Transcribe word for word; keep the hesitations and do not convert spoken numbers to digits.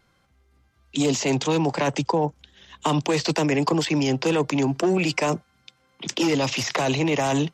y el Centro Democrático han puesto también en conocimiento de la opinión pública y de la fiscal general